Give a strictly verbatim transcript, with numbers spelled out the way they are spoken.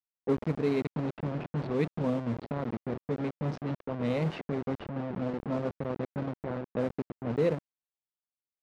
eu quebrei ele quando eu tinha acho, uns oito anos, sabe? Foi meio que um acidente doméstico, eu bati na, na, na lateral da cama, que era feita de madeira.